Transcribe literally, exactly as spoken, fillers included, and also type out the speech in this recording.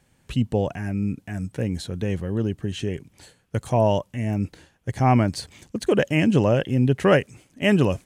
people and and things. So, Dave, I really appreciate the call and the comments. Let's go to Angela in Detroit. Angela,